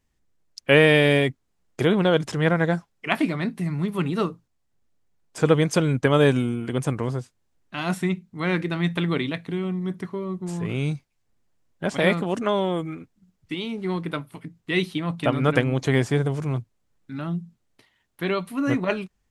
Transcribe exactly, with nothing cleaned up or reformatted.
Eh, Creo que una vez terminaron acá. Gráficamente es muy bonito. Solo pienso en el tema del Guns N' Roses. Ah, sí. Bueno, aquí también está el Gorillaz, creo, en este juego. Como... Sí. No sé, es que Bueno, Burno. sí, como que tampoco. Ya dijimos que tam- no No tengo tenemos. mucho que decir de Burno. No. Pero puta, No, igual.